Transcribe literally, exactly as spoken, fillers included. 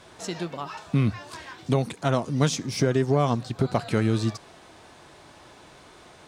ses deux bras. Mmh. Donc, alors, moi, je, je suis allé voir un petit peu par curiosité